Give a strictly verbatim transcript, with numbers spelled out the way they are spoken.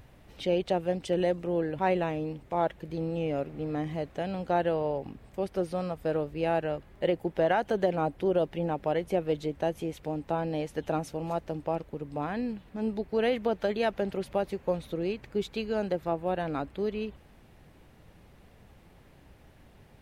Și aici avem celebrul Highline Park din New York, din Manhattan, în care o fostă zonă feroviară recuperată de natură prin apariția vegetației spontane este transformată în parc urban. În București, bătălia pentru spațiu construit câștigă în defavoarea naturii.